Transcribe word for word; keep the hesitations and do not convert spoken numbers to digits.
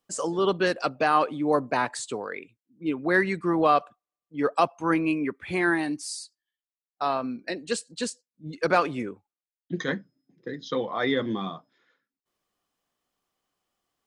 us a little bit about your backstory, you know, where you grew up, your upbringing, your parents, um, and just, just about you. Okay. Okay. So I am, uh,